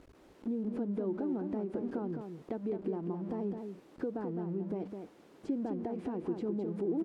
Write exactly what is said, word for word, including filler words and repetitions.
Nhưng phần đầu các ngón tay vẫn còn, đặc biệt là móng tay, cơ bản là nguyên vẹn. Trên bàn tay phải của Châu Mộng Vũ